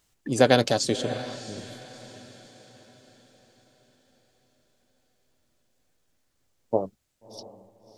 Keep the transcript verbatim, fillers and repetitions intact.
居酒屋のキャッチと一緒だ。うん。